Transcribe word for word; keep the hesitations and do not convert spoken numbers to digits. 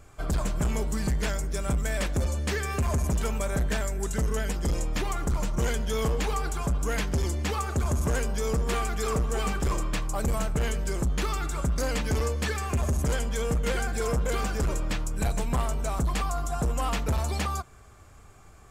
Nama guy gang jana major. Damara gang with the ranger. Ranger, ranger, ranger, ranger, ranger. I know a danger, danger, danger, danger, danger. Like a commander, commander.